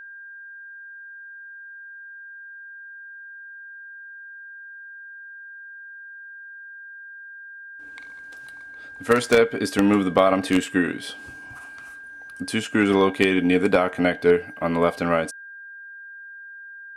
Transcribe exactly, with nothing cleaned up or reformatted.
The first step is to remove the bottom two screws. The two screws are located near the dot connector on the left and right side.